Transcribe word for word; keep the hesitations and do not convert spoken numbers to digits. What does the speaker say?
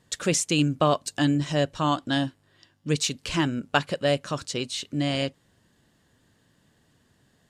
Christine Bott and her partner Richard Kemp back at their cottage near